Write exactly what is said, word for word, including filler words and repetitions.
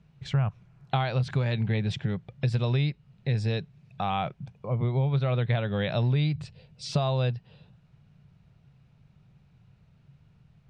Next round. All right, let's go ahead and grade this group. Is it elite? Is it, uh, what was our other category? Elite, solid,